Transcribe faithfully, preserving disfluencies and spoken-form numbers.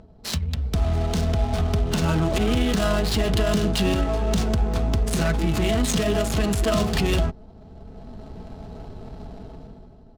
Hallo Ela, ich hätte einen Tipp. Sag wie wär's, stell das Fenster auf Kipp.